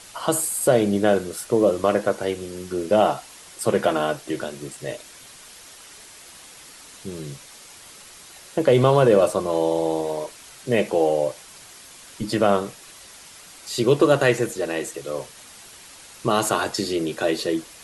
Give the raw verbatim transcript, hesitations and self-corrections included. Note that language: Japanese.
はっさいになる息子が生まれたタイミングが、それかなっていう感じですね。うん。なんか今まではその、ね、こう、一番仕事が大切じゃないですけど、まあ朝はちじに会社行っ